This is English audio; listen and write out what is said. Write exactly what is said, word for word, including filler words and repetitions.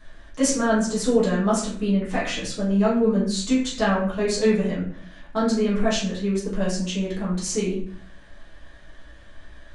This man's disorder must have been infectious when the young woman stooped down close over him, under the impression that he was the person she had come to see.